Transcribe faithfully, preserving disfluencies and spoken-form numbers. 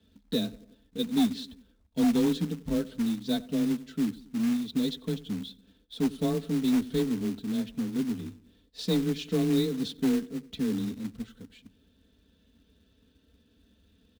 death, at least, on those who depart from the exact line of truth when these nice questions, so far from being favorable to national liberty, savor strongly of the spirit of tyranny and prescription.